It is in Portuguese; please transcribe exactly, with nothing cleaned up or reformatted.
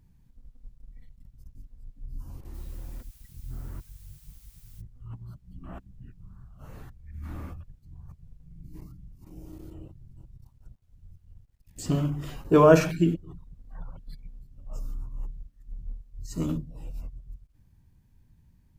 Sim, eu acho que sim.